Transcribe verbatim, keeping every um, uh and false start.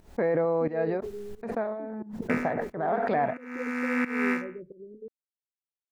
pero ya yo estaba, o sea, quedaba clara.